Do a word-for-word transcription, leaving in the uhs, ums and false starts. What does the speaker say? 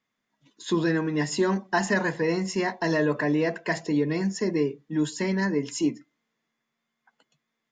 Su denominación hace referencia a la localidad castellonense de Lucena del Cid.